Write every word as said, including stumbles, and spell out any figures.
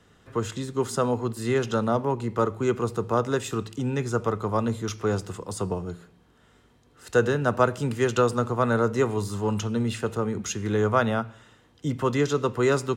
Poślizgów samochód zjeżdża na bok i parkuje prostopadle wśród innych zaparkowanych już pojazdów osobowych. Wtedy na parking wjeżdża oznakowany radiowóz z włączonymi światłami uprzywilejowania i podjeżdża do pojazdu,